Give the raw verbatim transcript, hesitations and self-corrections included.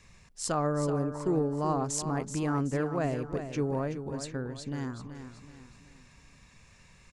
Sorrow and cruel loss might be on their way, but joy was hers now.